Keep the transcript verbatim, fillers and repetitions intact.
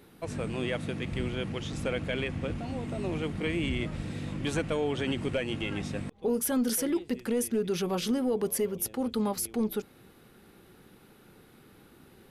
Ну, я все-таки уже больше сорока лет, поэтому вот оно уже в крови, и без этого уже никуда не денешься. Олександр Салюк підкреслює, дуже важливо, аби цей вид спорту мав спонсор.